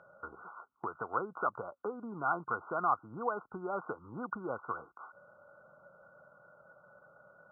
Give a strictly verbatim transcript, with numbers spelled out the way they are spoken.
With the rates up to eighty-nine percent off U S P S and U P S rates.